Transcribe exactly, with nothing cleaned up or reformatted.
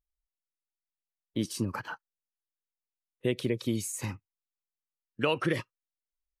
一の型。霹靂一閃。六連。